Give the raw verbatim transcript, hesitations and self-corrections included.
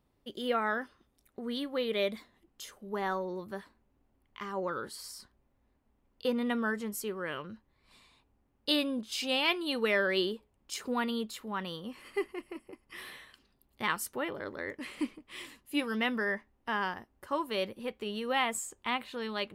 the E R, we waited twelve hours in an emergency room in January twenty twenty. Now, spoiler alert, if you remember, uh, COVID hit the U S actually like